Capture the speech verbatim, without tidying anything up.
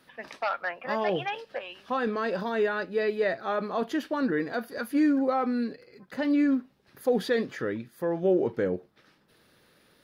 Department. Can oh. I take your name, please? Hi, mate. Hi. Uh, yeah, yeah. Um, I was just wondering, have, have you? Um, can you full century for a water bill?